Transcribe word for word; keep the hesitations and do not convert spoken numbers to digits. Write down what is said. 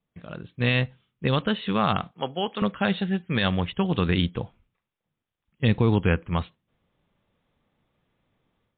からですね。で、私は、まあ、冒頭の会社説明はもう一言でいいと。えー、こういうことをやってます。